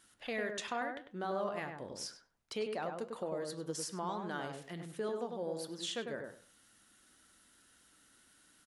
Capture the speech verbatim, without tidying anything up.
Pare tart, mellow apples. Take out the cores with a small knife and fill the holes with sugar.